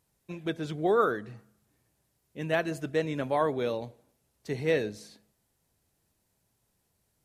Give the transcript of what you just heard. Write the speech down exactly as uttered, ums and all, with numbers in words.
with His Word, and that is the bending of our will to His.